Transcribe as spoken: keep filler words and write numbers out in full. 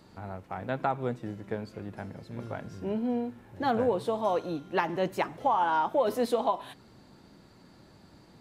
拿来发言，但大部分其实跟设计太没有什么关系。嗯哼，那如果说吼以懒得讲话啦，或者是说吼。